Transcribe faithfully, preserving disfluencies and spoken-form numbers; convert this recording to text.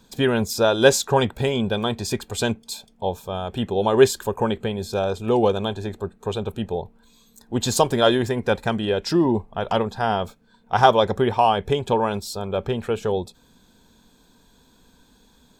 experience uh, less chronic pain than ninety-six percent of uh, people, or my risk for chronic pain is uh, lower than ninety-six percent of people, which is something I do think that can be uh, true. I, I don't have. I have like a pretty high pain tolerance and a pain threshold.